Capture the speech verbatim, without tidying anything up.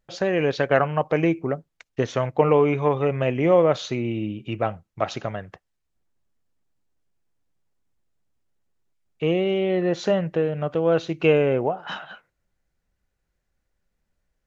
serie le sacaron una película que son con los hijos de Meliodas y Iván, básicamente. Es decente, no te voy a decir que, guau,